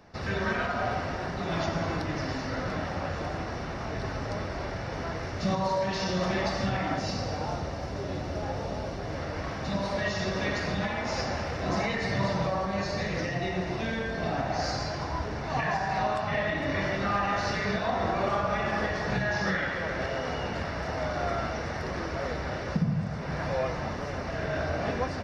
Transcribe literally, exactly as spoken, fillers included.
Top special effects paint. Top special effects paint. Once again, sponsored by Respect, and in third place, Castle Candy, fifty-nine F C Gold, well done, Fitzpatrick.